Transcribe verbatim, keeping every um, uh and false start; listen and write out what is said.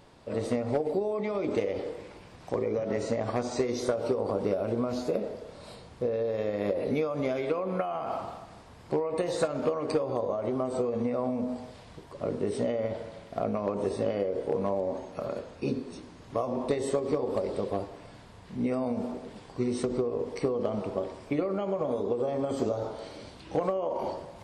ですね、北欧においてこれがですね発生した教派でありまして、えー、日本にはいろんなプロテスタントの教派があります。日本あれですね、あのですねこのバプテスト教会とか日本キリスト教教団とかいろんなものがございますが、この